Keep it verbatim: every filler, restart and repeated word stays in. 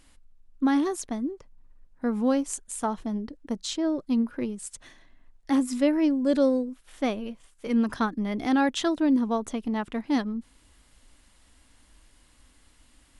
My husband," her voice softened, the chill increased, "has very little faith in the continent, and our children have all taken after him."